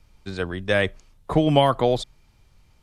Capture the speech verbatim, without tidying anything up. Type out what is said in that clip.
every day. Cool Mark Olson